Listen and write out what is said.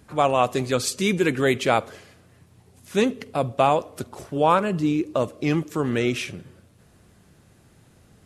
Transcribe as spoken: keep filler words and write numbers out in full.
about a lot of things. You know, Steve did a great job. Think about the quantity of information